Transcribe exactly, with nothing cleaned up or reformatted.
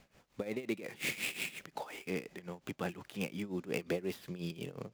by then they get shh, shh, shh, be quiet. You know, people are looking at you to embarrass me. You know.